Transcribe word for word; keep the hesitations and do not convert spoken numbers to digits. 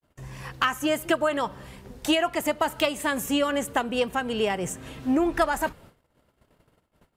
Así es que, bueno, quiero que sepas que hay sanciones también familiares. Nunca vas a